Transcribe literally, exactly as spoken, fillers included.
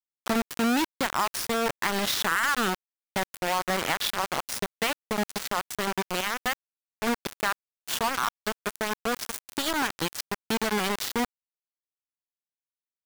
kommt für mich ja auch so eine Scham hervor, weil er schaut auch so weg und sie schaut so in die Leere. Und ich glaube schon auch, dass das ein großes Thema ist für viele Menschen,